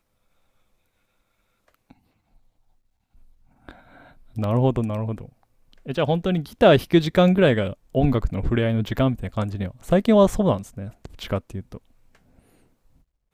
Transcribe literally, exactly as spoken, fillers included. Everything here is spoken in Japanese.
なるほど、なるほど。え、じゃあ本当にギター弾く時間ぐらいが音楽の触れ合いの時間みたいな感じには。最近はそうなんですね。どっちかっていうと。